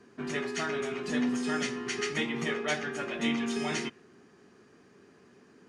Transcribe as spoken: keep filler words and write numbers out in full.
The tables turning and the tables are turning, making hit records at the age of twenty.